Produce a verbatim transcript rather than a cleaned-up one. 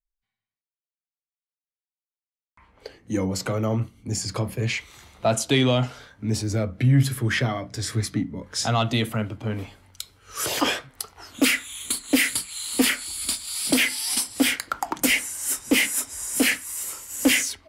Yo, what's going on? This is Codfish. That's D-Lo. And this is a beautiful shout out to Swiss Beatbox. And our dear friend Papuni.